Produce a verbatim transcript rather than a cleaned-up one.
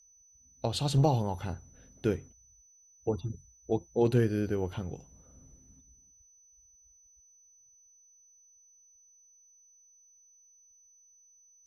哦，沙尘暴很好看，对，我听我我对对对对，我看过。